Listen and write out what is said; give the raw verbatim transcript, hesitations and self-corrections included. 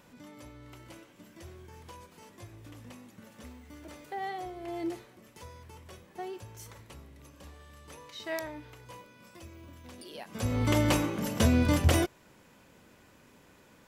Ben, wait. Sure. Yeah.